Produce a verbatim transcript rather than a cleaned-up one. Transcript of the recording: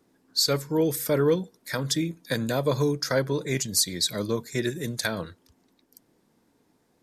Several federal, county, and Navajo tribal agencies are located in town.